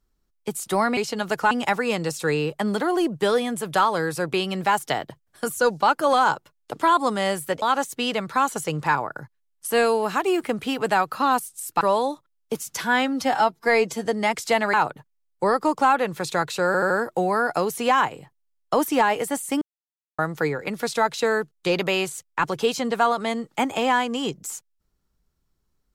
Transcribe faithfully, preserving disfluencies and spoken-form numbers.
It's Stormation of the Cloud in every industry, and literally billions of dollars are being invested. So buckle up. The problem is that a lot of speed and processing power. So how do you compete without costs spiral? It's time to upgrade to the next generation cloud. Oracle Cloud Infrastructure, or O C I. O C I is a single platform for your infrastructure, database, application development, and A I needs.